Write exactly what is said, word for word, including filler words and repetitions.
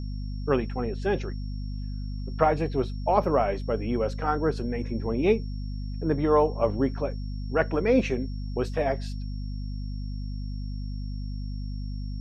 early twentieth century. The project was authorized by the U S Congress in nineteen twenty-eight, and the Bureau of Recla- Reclamation was taxed